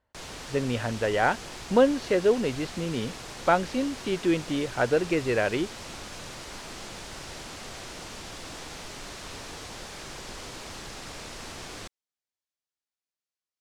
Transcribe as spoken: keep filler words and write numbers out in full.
जोंनि हान्जाया मोन सेजौ नैजिस्नि नि बांसिन टि टुवेन्टि हादोर गेजेरारि